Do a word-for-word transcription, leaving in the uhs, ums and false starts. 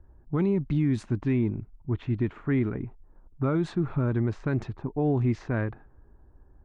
When he abused the dean, which he did freely, those who heard him assented to all he said.